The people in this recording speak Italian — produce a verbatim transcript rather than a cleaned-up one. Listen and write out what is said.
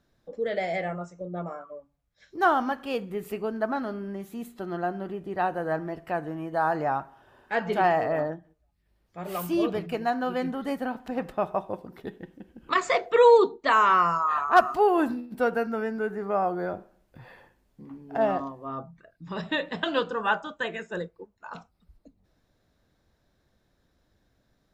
Oppure le- era una seconda mano? No, ma che di seconda mano non esistono, l'hanno ritirata dal mercato in Italia. Addirittura. Cioè, eh, Parla un sì, po' di... perché ne hanno di- vendute troppe poche. Ma sei brutta! Appunto, ne hanno vendute poche. Eh, No, vabbè. Hanno trovato te che se l'hai comprato.